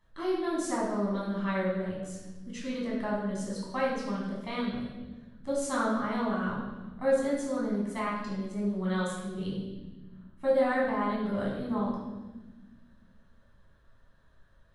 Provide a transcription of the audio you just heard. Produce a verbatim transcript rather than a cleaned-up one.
I have known several among the higher ranks who treated their governess as quite as one of the family, though some, I allow, are as insolent and exacting as anyone else can be, for there are bad and good in all